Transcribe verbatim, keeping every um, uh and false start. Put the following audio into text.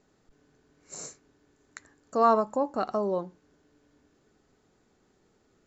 клава кока алло